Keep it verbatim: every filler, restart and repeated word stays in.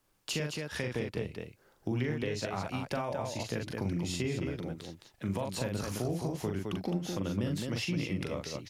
ChatGPT. Hoe leert deze A I-taalassistent communiceren met ons? En wat zijn de gevolgen voor de toekomst van de mens-machine-interacties?